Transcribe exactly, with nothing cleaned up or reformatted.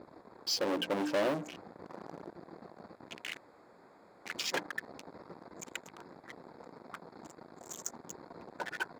Summer twenty-five.